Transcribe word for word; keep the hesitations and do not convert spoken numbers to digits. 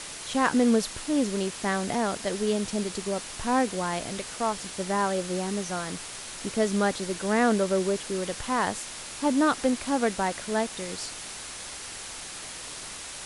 Chapman was pleased when he found out that we intended to go up to Paraguay and to cross the valley of the Amazon, because much of the ground over which we were to pass had not been covered by collectors.